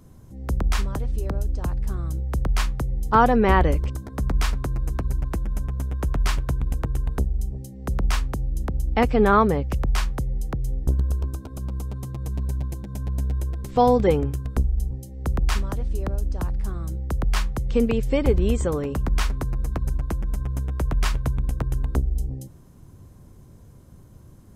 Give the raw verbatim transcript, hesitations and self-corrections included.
Modifiro dot com. Automatic. Economic. Folding. Modifiro dot com. Can be fitted easily.